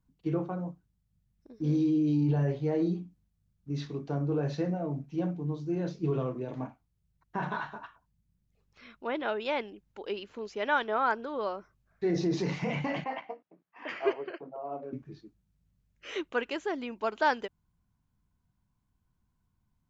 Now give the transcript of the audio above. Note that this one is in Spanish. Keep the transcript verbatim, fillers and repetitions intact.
quirófano Ujú. y la dejé ahí disfrutando la escena un tiempo, unos días y la volví a armar. Bueno, bien. pu- Y funcionó, ¿no? Anduvo. Sí, sí, sí. Afortunadamente sí. Porque eso es lo importante.